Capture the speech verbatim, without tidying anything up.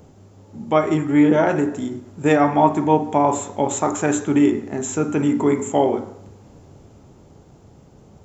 But in reality there are multiple paths of success today and certainly going forward.